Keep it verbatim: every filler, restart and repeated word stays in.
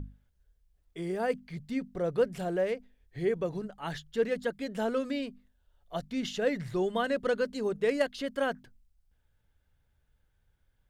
ए I किती प्रगत झालंय हे बघून आश्चर्यचकित झालो मी. अतिशय जोमाने प्रगती होतेय या क्षेत्रात.